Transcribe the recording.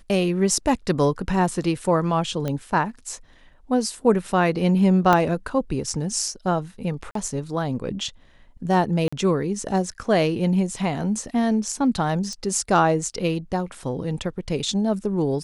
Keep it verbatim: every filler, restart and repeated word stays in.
A respectable capacity for marshalling facts was fortified in him by a copiousness of impressive language that made juries as clay in his hands and sometimes disguised a doubtful interpretation of the rules